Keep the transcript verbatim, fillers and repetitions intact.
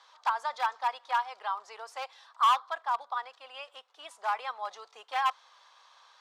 ताजा जानकारी क्या है ग्राउंड जीरो से? आग पर काबू पाने के लिए इक्कीस गाड़ियां मौजूद थी क्या?